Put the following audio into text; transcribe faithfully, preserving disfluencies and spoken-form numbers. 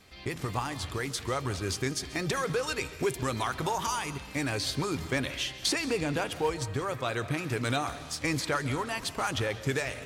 It provides great scrub resistance and durability with remarkable hide and a smooth finish. Save big on Dutch Boy's Durafighter paint at Menards and start your next project today.